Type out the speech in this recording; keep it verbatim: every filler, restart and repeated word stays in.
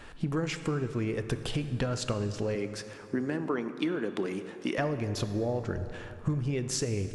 He brushed furtively at the caked dust on his legs, remembering irritably the elegance of Waldron, whom he had saved,